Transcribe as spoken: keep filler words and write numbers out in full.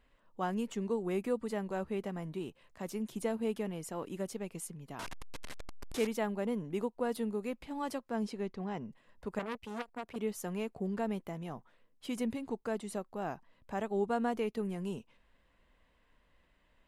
왕이 중국 외교부장과 회담한 뒤 가진 기자회견에서 이같이 밝혔습니다. 계리 장관은 미국과 중국이 평화적 방식을 통한 북한의 비핵화 필요성에 공감했다며 시진핑 국가주석과 바락 오바마 대통령이